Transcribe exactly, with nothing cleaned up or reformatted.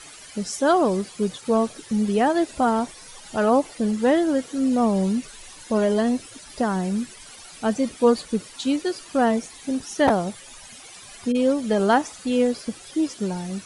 The souls which walk in the other path are often very little known for a length of time, as it was with Jesus Christ himself, till the last years of his life.